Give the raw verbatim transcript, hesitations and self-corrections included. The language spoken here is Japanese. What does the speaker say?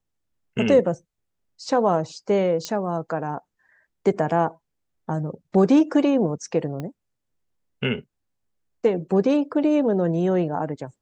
例えば、うん、シャワーして、シャワーから出たら、あの、ボディクリームをつけるのね。うん。で、ボディクリームの匂いがあるじゃん。